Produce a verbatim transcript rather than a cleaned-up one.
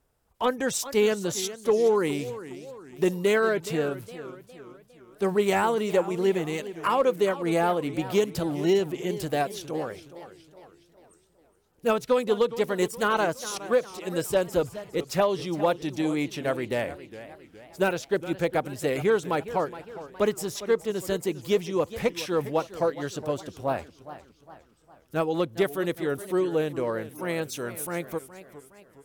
understand the story, the narrative, the reality that we live in, and out of that reality, begin to live into that story. Now, it's going to look different. It's not a script in the sense of it tells you what to do each and every day. It's not a script you pick up and say, here's my part. But it's a script in a sense it gives you a picture of what part you're supposed to play. Now, it will look different if you're in Fruitland or in France or in Frankfurt.